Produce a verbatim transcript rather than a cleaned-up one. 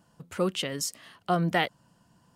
approaches um, that